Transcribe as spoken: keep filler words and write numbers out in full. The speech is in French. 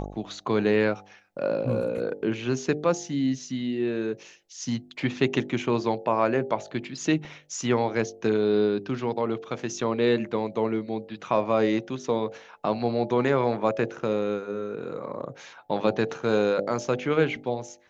parcours scolaire. OK. Euh, je ne sais pas si, si, euh, si tu fais quelque chose en parallèle parce que tu sais, si on reste euh, toujours dans le professionnel, dans, dans le monde du travail et tout, ça, à un moment donné, on va être, euh, on va être euh, insaturé, je pense.